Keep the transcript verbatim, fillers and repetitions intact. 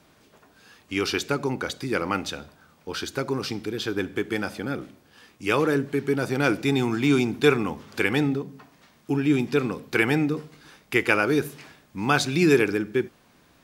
Y os está con Castilla-La Mancha, os está con los intereses del P P nacional. Y ahora el P P nacional tiene un lío interno tremendo, un lío interno tremendo, que cada vez más líderes del P P